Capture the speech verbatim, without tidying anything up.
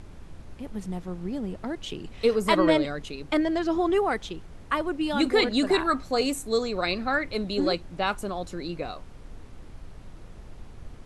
It was never really Archie. It was never and really then, Archie. And then there's a whole new Archie. I would be on you board could You for could that. replace Lily Reinhart and be mm-hmm. like, that's an alter ego.